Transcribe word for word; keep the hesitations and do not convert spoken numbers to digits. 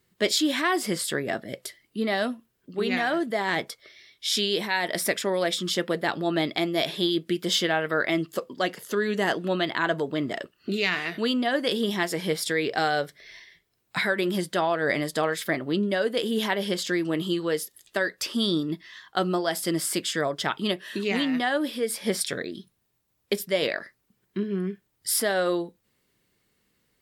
But she has history of it. You know, we yeah. know that she had a sexual relationship with that woman and that he beat the shit out of her and th- like threw that woman out of a window. Yeah. We know that he has a history of hurting his daughter and his daughter's friend. We know that he had a history when he was thirteen of molesting a six-year-old child. You know, yeah. we know his history. It's there. Mm-hmm. So